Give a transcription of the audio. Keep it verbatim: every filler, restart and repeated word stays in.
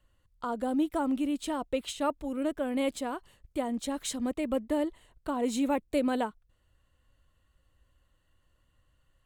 आगामी कामगिरीच्या अपेक्षा पूर्ण करण्याच्या त्यांच्या क्षमतेबद्दल काळजी वाटते मला.